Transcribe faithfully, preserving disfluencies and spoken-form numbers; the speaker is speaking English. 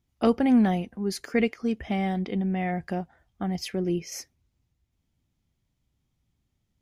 "Opening Night" was critically panned in America on its release.